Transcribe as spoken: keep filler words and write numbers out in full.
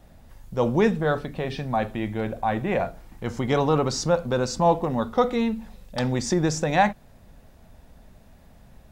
The with verification might be a good idea. If we get a little bit of smoke when we're cooking and we see this thing act